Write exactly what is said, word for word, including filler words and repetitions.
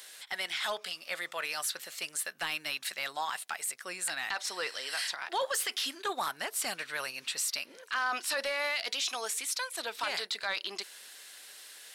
and then helping everybody else with the things that they need for their life, basically, isn't it? Absolutely, that's right. What was the Kinder one? That sounded really interesting. Um, so they're additional assistants that are funded yeah. to go into